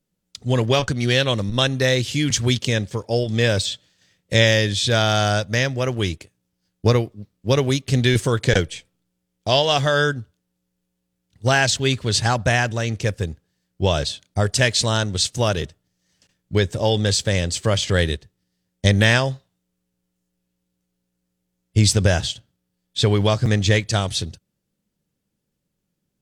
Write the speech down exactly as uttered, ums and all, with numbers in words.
want to welcome you in on a Monday. Huge weekend for Ole Miss. As uh, man, what a week! What a what a week can do for a coach. All I heard last week was how bad Lane Kiffin was. Our text line was flooded with Ole Miss fans frustrated, and now he's the best. So we welcome in Jake Thompson.